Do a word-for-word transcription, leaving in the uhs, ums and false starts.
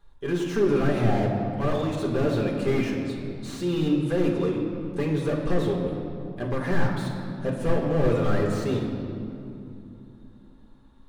It is true that I had, on at least a dozen occasions, seen vaguely things that puzzled me, and perhaps had felt more than I had seen.